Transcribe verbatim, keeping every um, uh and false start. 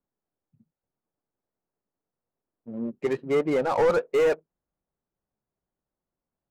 हम्म, Chris Gayle ही है ना। और ए,